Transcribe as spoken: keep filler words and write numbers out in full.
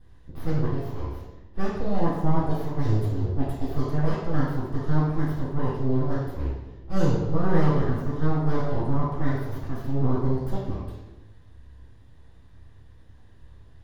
Femminist. People are far different which because the right place is the ground place to grow to an entry. And, moreover, is the ground level of our places to see where they take it.